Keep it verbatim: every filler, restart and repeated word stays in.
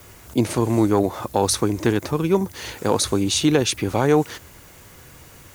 informują o swoim terytorium, o swojej sile, śpiewają.